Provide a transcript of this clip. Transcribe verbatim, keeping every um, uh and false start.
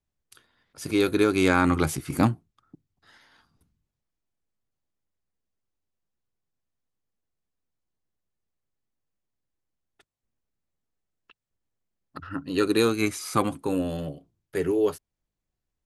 Así que yo creo que ya no clasificamos. Ajá, yo creo que somos como Perú.